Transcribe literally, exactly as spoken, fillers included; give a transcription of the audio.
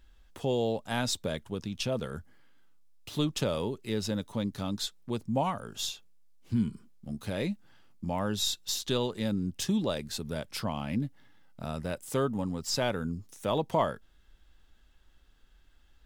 pull aspect with each other. Pluto is in a quincunx with Mars. Hmm, okay. Mars still in two legs of that trine. Uh, that third one with Saturn fell apart.